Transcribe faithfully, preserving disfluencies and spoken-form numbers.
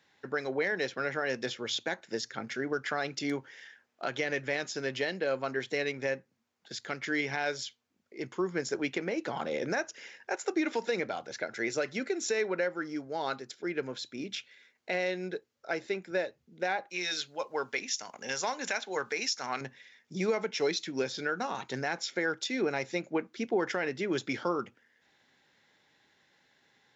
to bring awareness. We're not trying to disrespect this country. We're trying to, again, advance an agenda of understanding that this country has improvements that we can make on it. And that's that's the beautiful thing about this country. It's like you can say whatever you want. It's freedom of speech. And I think that that is what we're based on. And as long as that's what we're based on, you have a choice to listen or not. And that's fair too. And I think what people were trying to do was be heard.